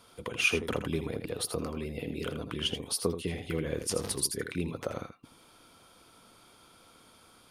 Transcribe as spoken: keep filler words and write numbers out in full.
Большой проблемой для установления мира на Ближнем Востоке является отсутствие климата.